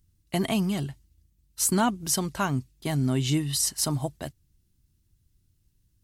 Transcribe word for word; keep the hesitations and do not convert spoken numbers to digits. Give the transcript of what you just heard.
En ängel, snabb som tanken och ljus som hoppet.